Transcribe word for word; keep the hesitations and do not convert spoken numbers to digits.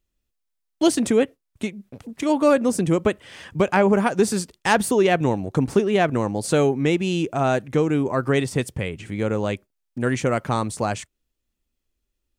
listen to it. Go go ahead and listen to it, but but I would ha- this is absolutely abnormal, completely abnormal. So maybe uh, go to our greatest hits page. If you go to like nerdyshow.com slash